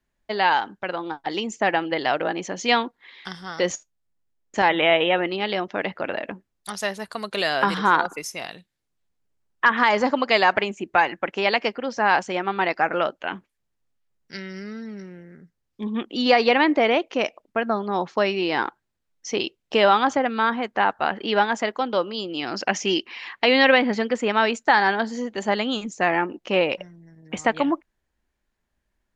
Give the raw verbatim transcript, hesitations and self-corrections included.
de la, perdón, al Instagram de la urbanización, te Ajá. sale ahí Avenida León Febres Cordero. O sea, esa es como que la dirección Ajá, oficial. ajá, esa es como que la principal, porque ya la que cruza se llama María Carlota. Mm. Ujú. Y ayer me enteré que, perdón, no, fue hoy día, sí, que van a hacer más etapas y van a hacer condominios, así. Hay una organización que se llama Vistana, no sé si te sale en Instagram, que Mm, no, está ya. como